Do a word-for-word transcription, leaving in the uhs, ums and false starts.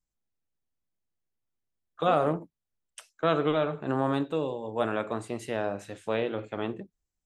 Claro, claro, claro. En un momento, bueno, la conciencia se fue, lógicamente.